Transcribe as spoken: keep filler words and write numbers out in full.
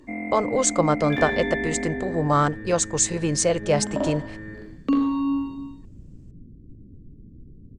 On uskomatonta, että pystyn puhumaan, joskus hyvin selkeästikin.